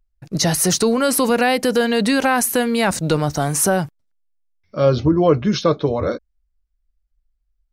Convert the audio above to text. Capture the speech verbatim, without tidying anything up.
Gjatë së shtunës, u vërejtë edhe në dy raste mjaft domethënëse. Zbuluar dy shtatore,